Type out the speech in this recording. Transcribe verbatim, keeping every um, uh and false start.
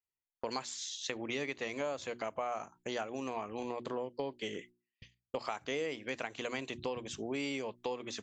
por más seguridad que tenga, o sea, capaz hay alguno, algún otro loco que lo hackee y ve tranquilamente todo lo que subí o todo lo que se